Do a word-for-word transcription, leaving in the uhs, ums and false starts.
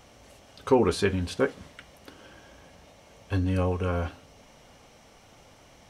quarter setting stick in the old uh,